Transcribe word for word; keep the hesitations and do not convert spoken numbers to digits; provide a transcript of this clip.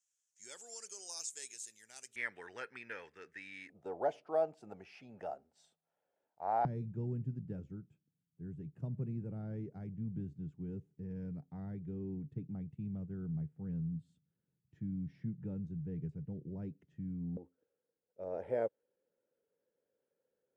If you ever want to go to Las Vegas and you're not a gambler, let me know. The the the restaurants and the machine guns. I go into the desert. There's a company that I, I do business with, and I go take my team out there and my friends to shoot guns in Vegas. I don't like to uh, have